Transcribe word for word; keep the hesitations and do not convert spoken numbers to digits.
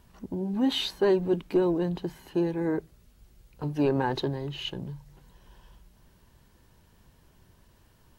wish they would go into theater of the imagination.